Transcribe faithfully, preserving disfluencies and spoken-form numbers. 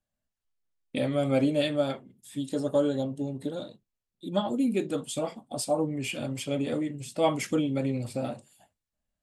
يا اما مارينا يا اما في كذا قريه جنبهم كده. معقولين جدا بصراحه، اسعارهم مش مش غاليه قوي، مش طبعا مش كل المارينا نفسها.